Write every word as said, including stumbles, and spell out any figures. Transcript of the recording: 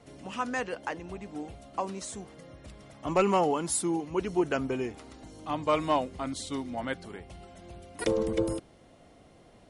Mohamed ani Modibo Aunisu. Ambalmao Ansu Modibo Dambele. Ambalmao Ansu Mohamed Touré.